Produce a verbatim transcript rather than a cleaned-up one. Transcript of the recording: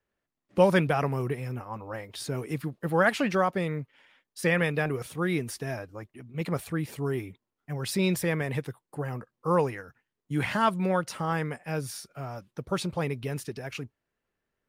both in battle mode and on ranked. So if if we're actually dropping Sandman down to a three instead, like make him a three three, and we're seeing Sandman hit the ground earlier, you have more time as uh, the person playing against it to actually